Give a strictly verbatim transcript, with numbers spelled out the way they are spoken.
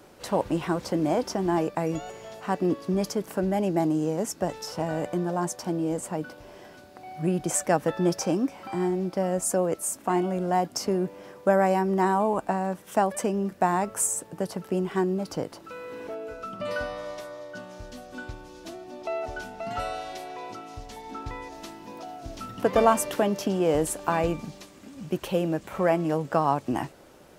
Taught me how to knit, and I, I hadn't knitted for many, many years, but uh, in the last ten years I'd rediscovered knitting, and uh, so it's finally led to where I am now, uh, felting bags that have been hand knitted. For the last twenty years I became a perennial gardener.